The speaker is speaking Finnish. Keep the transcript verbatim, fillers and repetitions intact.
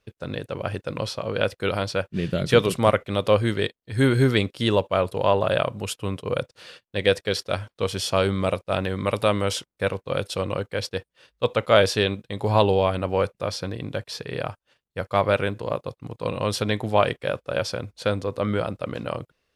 sitten niitä vähiten osaavia. Että kyllähän se sijoitusmarkkinat on hyvin, hy, hyvin kilpailtu ala ja musta tuntuu, että ne, ketkä sitä tosissaan ymmärtää, niin ymmärtää myös kertoa, että se on oikeasti, totta kai siinä niin kuin haluaa aina voittaa sen indeksin ja, ja kaverin tuotot, mutta on, on se niin kuin vaikeaa ja sen, sen tota myöntäminen on